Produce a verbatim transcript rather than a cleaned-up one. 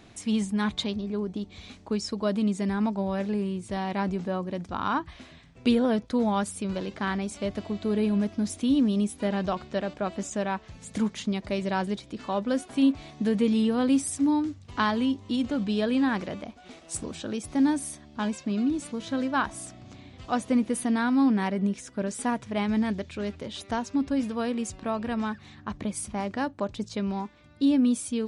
svi značajni ljudi koji su godini za nama govorili za Radio Beograd dva. Bilo je tu osim velikana iz sveta kulture i umetnosti i ministara, doktora, profesora, stručnjaka iz različitih oblasti. Dodeljivali smo, ali i dobijali nagrade. Slušali ste nas, ali smo i mi slušali vas. Ostanite sa nama u narednih skoro sat vremena da čujete šta smo to izdvojili iz programa, a pre svega počet ćemo i emisiju